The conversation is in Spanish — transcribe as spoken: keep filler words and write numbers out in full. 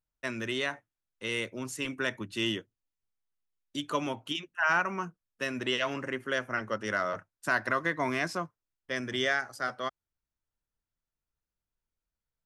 tendría eh, un simple cuchillo. Y como quinta arma tendría un rifle de francotirador. O sea, creo que con eso tendría, o sea, toda